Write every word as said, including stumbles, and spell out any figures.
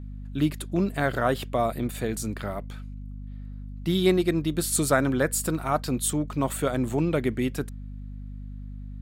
liegt unerreichbar im Felsengrab. Diejenigen, die bis zu seinem letzten Atemzug noch für ein Wunder gebetet